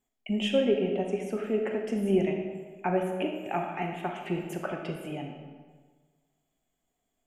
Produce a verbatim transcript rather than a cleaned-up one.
Entschuldige, dass ich so viel kritisiere, aber es gibt auch einfach viel zu kritisieren.